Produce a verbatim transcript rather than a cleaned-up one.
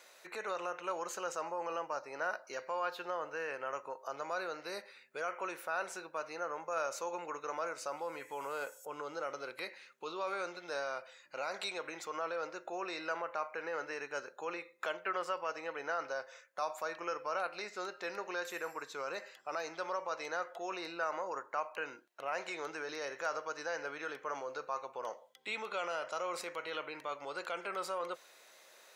Cricket வரலாற்றில் ஒரு சில சம்பவங்கள்லாம் பார்த்தீங்கன்னா எப்போவாச்சும் தான் வந்து நடக்கும். அந்த மாதிரி வந்து விராட் கோலி ஃபேன்ஸுக்கு பார்த்தீங்கன்னா ரொம்ப சோகம் கொடுக்குற மாதிரி ஒரு சம்பவம் இப்போ ஒன்று ஒன்று வந்து நடந்திருக்கு. பொதுவாகவே வந்து இந்த ரேங்கிங் அப்படின்னு சொன்னாலே வந்து கோலி இல்லாமல் டாப் டென்னே வந்து இருக்காது. கோலி கண்டினியூஸாக பார்த்தீங்க அப்படின்னா அந்த டாப் ஃபைவ்க்குள்ளே இருப்பார், அட்லீஸ்ட் வந்து டென்னுக்குள்ளேயாச்சும் இடம் பிடிச்சிவார். ஆனால் இந்த முறை பார்த்தீங்கன்னா கோலி இல்லாமல் ஒரு டாப் டென் ரேங்கிங் வந்து வெளியாயிருக்கு. அதை பற்றி தான் இந்த வீடியோவில் இப்போ நம்ம வந்து பார்க்க போகிறோம். டீமுக்கான தரவரிசை பட்டியல் அப்படின்னு பார்க்கும்போது கண்டினியூஸாக வந்து